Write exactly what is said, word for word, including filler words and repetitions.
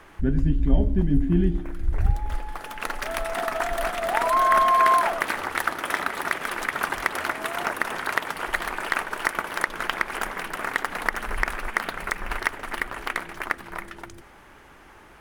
Wer das nicht glaubt, dem empfehle ich,